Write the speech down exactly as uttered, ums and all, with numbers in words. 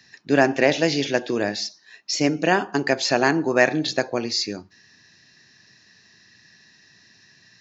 durant tres legislatures, sempre encapçalant governs de coalició.